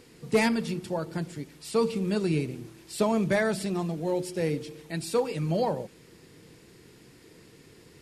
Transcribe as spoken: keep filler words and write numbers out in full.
damaging to our country, so humiliating, so embarrassing on the world stage, and so immoral.